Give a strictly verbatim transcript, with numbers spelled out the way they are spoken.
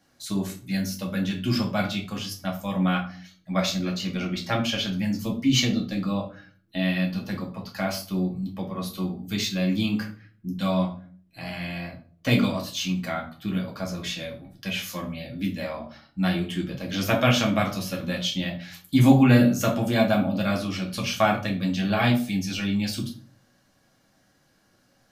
więc to będzie dużo bardziej korzystna forma właśnie dla Ciebie, żebyś tam przeszedł, więc w opisie do tego, do tego podcastu po prostu wyślę link do tego odcinka, który okazał się też w formie wideo na YouTube. Także zapraszam bardzo serdecznie i w ogóle zapowiadam od razu, że co czwartek będzie live, więc jeżeli nie subskrybujesz